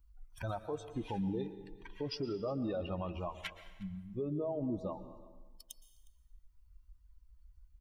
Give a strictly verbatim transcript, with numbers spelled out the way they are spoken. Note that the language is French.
Quand la fosse fut comblée, Fauchelevent dit à Jean Valjean: « Venons-nous-en. »